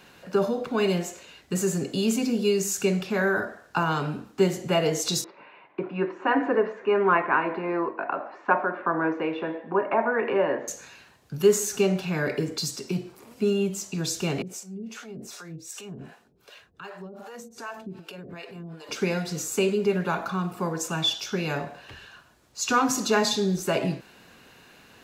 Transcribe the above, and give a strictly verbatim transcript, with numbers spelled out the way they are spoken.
The whole point is this is an easy to use skincare um, this, that is just, if you have sensitive skin like I do, uh, suffered from rosacea, whatever it is, this skincare is just, it feeds your skin. It's nutrients-free skin. I love this stuff. You can get it right now on the Trio to savingdinner.com forward slash Trio. Strong suggestions that you